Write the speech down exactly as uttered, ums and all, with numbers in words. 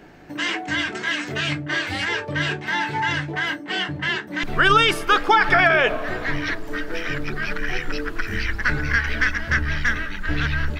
Release the Kraken!